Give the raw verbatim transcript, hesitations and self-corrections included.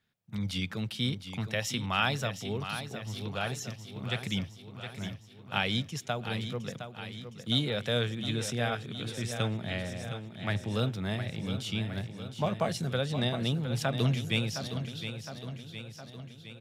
indicam que indicam acontece que mais abortos mais nos lugares onde é crime. crime. Aí que está o grande problema. E até eu digo assim, ah, as pessoas estão é, manipulando, né, e mentindo, né. A maior parte, na verdade, né, nem, nem sabe de onde vem esses números.